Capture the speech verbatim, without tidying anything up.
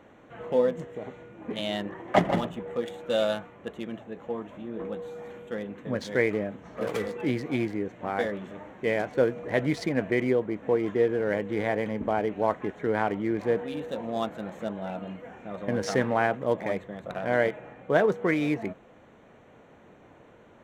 cord, and once you push the, the tube into the cord's view, it went straight into Went straight in. So it was easy, easy as pie. Very easy. Yeah, so had you seen a video before you did it, or had you had anybody walk you through how to use it? We used it once in the sim lab, and that was the In the sim lab? Okay. All right. Well, that was pretty easy.